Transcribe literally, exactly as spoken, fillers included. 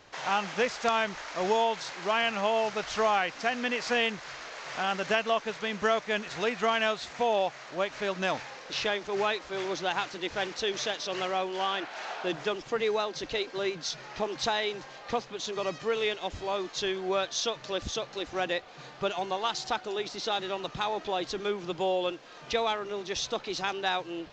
And this time awards Ryan Hall the try. Ten minutes in and the deadlock has been broken. It's Leeds Rhinos four, Wakefield nil. The shame for Wakefield was they had to defend two sets on their own line. They've done pretty well to keep Leeds contained. Cuthbertson got a brilliant offload to uh, Sutcliffe. Sutcliffe read it, but on the last tackle Leeds decided on the power play to move the ball, and Joe Arundel just stuck his hand out and